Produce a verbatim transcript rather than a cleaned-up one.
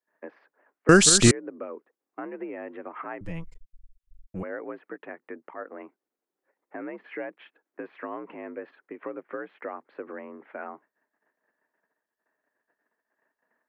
First, steer the boat under the edge of a high bank, where it was protected partly, and they stretched the strong canvas before the first drops of rain fell.